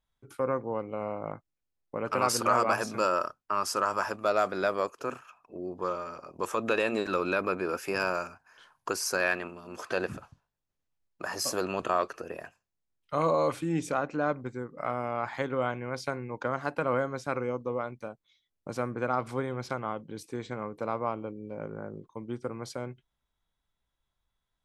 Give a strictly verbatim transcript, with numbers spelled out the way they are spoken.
تتفرج ولا ولا انا تلعب الصراحة اللعبة بحب أحسن؟ انا الصراحة بحب العب اللعبة اكتر، وبفضل يعني لو اللعبة بيبقى فيها قصة يعني م- مختلفة، بحس بالمتعة اكتر يعني. اه اه في ساعات لعب بتبقى حلوة يعني مثلا، وكمان حتى لو هي مثلا رياضة بقى، انت مثلا بتلعب فولي مثلا على البلاي ستيشن او بتلعبها على ال- ال- الكمبيوتر مثلا.